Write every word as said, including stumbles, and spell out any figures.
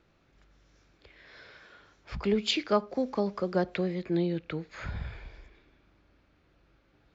включи как куколка готовит на ютуб